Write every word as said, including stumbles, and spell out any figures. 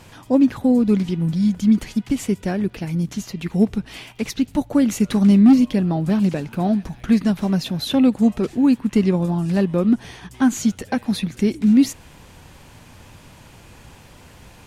Au micro d'Olivier Mouly, Dimitri Pesseta, le clarinettiste du groupe, explique pourquoi il s'est tourné musicalement vers les Balkans. Pour plus d'informations sur le groupe ou écouter librement l'album, un site à consulter, mus